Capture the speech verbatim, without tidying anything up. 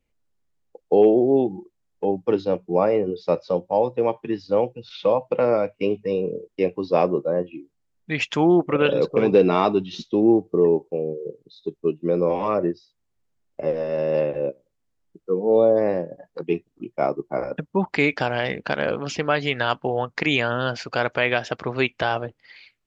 Ou, ou, por exemplo, lá no estado de São Paulo tem uma prisão que é só para quem tem, quem é acusado, né, de De estupro, é, dessas coisas. condenado de estupro, com estupro de menores. Então é, é bem complicado, cara. É porque, cara, é- cara, você imaginar, pô, uma criança, o cara pegar, se aproveitar, velho.